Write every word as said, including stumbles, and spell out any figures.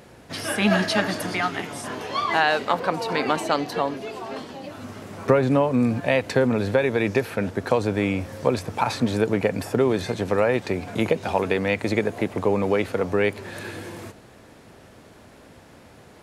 Seen each other, to be honest. Uh, I've come to meet my son, Tom. Brize Norton Air Terminal is very, very different because of the, well, it's the passengers that we're getting through is such a variety. You get the holiday makers, you get the people going away for a break.